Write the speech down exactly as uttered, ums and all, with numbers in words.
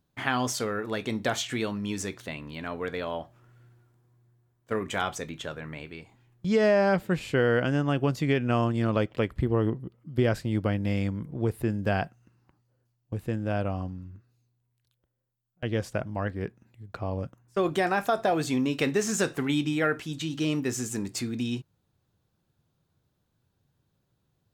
house or like industrial music thing, you know, where they all throw jobs at each other, maybe. Yeah, for sure. And then like once you get known, you know, like like people are be asking you by name within that within that um I guess that market, you could call it. So again, I thought that was unique, and this is a three D R P G game. This isn't a two D.